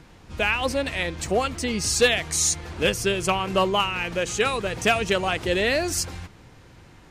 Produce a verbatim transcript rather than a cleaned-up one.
two thousand twenty-six. This is On the Line, the show that tells you like it is.